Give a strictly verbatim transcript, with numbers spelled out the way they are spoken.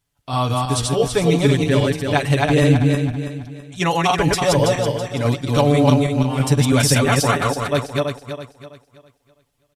of this whole thing that you had built that had been, you know, up until, you know, going on to the U S A network. Like,